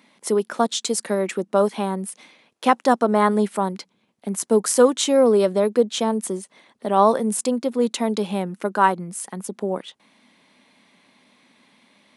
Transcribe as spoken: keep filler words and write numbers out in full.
so he clutched his courage with both hands, kept up a manly front, and spoke so cheerily of their good chances that all instinctively turned to him for guidance and support.